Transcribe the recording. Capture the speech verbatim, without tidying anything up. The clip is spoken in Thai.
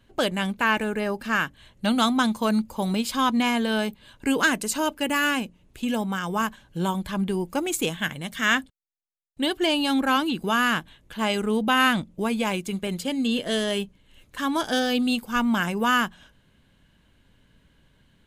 เปิดหนังตาเร็วๆค่ะน้องๆบางคนคงไม่ชอบแน่เลยหรืออาจจะชอบก็ได้พี่โลมาว่าลองทำดูก็ไม่เสียหายนะคะเนื้อเพลงยังร้องอีกว่าใครรู้บ้างว่าใหญ่จึงเป็นเช่นนี้เอ่ยคำว่าเอ่ยมีความหมายว่า